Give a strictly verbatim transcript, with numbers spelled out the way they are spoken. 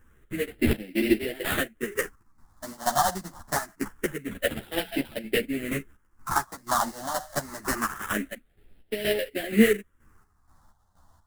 اللي هي محددة أن هذه الأحكام تستهدف الأشخاص الذين حسب معلومات تم جمعها عنهم. يعني هي